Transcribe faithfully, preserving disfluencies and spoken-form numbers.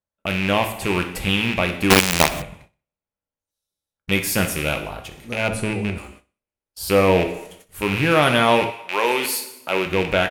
enough to retain by doing nothing. Makes sense of that logic. Absolutely. So from here on out, Rose, I would go back